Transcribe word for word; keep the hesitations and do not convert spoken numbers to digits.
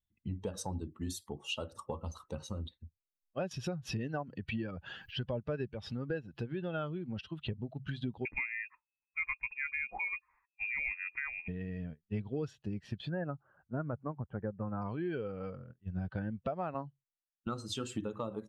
une personne de plus pour chaque trois quatre personnes. Ouais, c'est ça, c'est énorme. Et puis, euh, je parle pas des personnes obèses. T'as vu dans la rue, moi je trouve qu'il y a beaucoup plus de gros. Et les gros, c'était exceptionnel. Hein. Là, maintenant, quand tu regardes dans la rue, il euh, y en a quand même pas mal. Hein. Non, c'est sûr, je suis d'accord avec